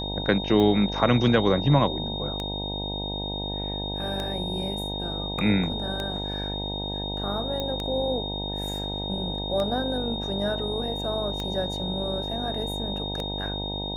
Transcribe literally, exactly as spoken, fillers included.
약간 좀 다른 분야보단 희망하고 있는 거야. 아, 이해했어. 그렇구나. 음. 다음에는 꼭 음, 원하는 분야로 해서 기자 직무 생활을 했으면 좋겠다.